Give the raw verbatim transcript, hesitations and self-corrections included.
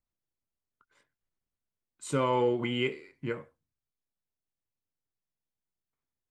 So we, you know,